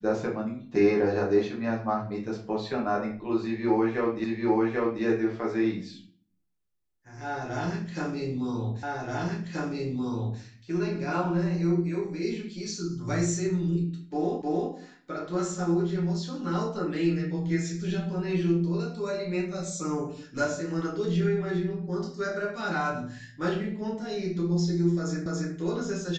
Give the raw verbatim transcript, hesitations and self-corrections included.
da semana inteira, já deixo minhas marmitas porcionadas. Inclusive hoje é o dia, hoje é o dia de eu fazer isso. Caraca, meu irmão, caraca, meu irmão, que legal, né? Eu, eu vejo que isso vai ser muito bom, bom para tua saúde emocional também, né? Porque se tu já planejou toda a tua alimentação da semana todinha, eu imagino o quanto tu é preparado. Mas me conta aí, tu conseguiu fazer, fazer todas essas